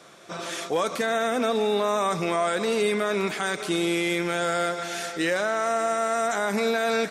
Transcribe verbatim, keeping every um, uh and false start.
وكان الله عليما حكيما. يا أهل